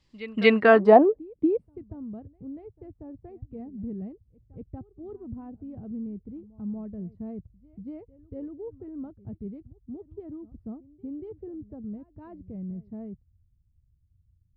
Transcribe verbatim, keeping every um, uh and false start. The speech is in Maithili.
जिनकर जन्म तीस सितंबर उन्नैस सए सड़सठि के भेलनि, एकटा पूर्व भारतीय अभिनेत्री आ मॉडल छथि जे तेलुगु फिल्मक अतिरिक्त मुख्य रूपसँ हिंदी फिल्म सभमे काज कयने छथि।